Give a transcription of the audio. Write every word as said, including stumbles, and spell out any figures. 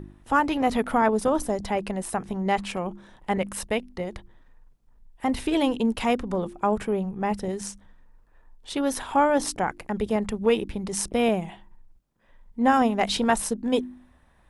finding that her cry was also taken as something natural and expected, and feeling incapable of altering matters, she was horror-struck and began to weep in despair, knowing that she must submit